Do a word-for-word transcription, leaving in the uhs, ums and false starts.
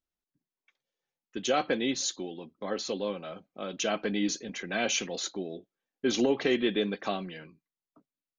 The Japanese School of Barcelona, a Japanese international school, is located in the commune.